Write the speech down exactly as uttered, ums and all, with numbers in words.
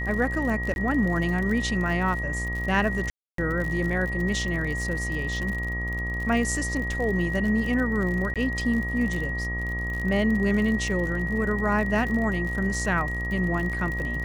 I recollect that one morning on reaching my office, that of the treasurer of the American Missionary Association, my assistant told me that in the inner room were eighteen fugitives, men, women, and children who had arrived that morning from the South in one company.